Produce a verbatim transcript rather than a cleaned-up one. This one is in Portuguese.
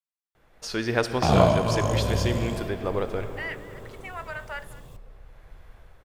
Ações irresponsáveis, eu sempre me estressei muito dentro do laboratório. É, porque tem um laboratório.